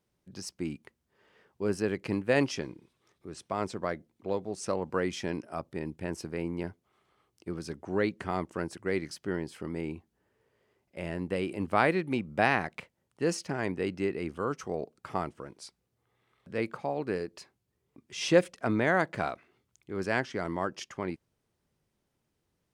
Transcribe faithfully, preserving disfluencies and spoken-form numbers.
to speak was at a convention. It was sponsored by Global Celebration up in Pennsylvania. It was a great conference, a great experience for me. And they invited me back. This time they did a virtual conference. They called it Shift America. It was actually on March twentieth.